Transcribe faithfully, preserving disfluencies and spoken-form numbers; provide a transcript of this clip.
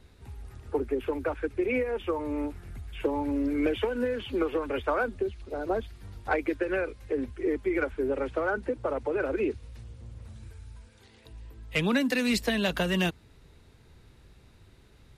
porque son cafeterías, son, son mesones, no son restaurantes. Además, hay que tener el epígrafe de restaurante para poder abrir. En una entrevista en la cadena